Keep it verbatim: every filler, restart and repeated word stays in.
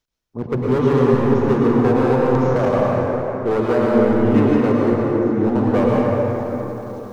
Мы поддерживаем действия Верховного комиссара по лояльному миру Штатов Соединенных Штатов.